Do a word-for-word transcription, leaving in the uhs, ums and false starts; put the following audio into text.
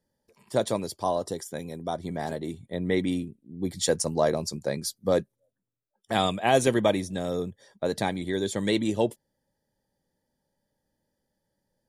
touch on this politics thing and about humanity, and maybe we could shed some light on some things. But um, as everybody's known by the time you hear this, or maybe hope